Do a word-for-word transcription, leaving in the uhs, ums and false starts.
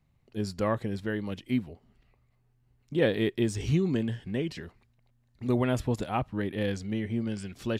It's dark and it's very much evil. Yeah, it is human nature, but we're not supposed to operate as mere humans in flesh